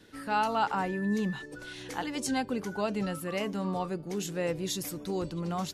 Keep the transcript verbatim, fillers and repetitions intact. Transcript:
hala, a i u njima. Ali već nekoliko godina za redom ove gužve više su tu od mnoštva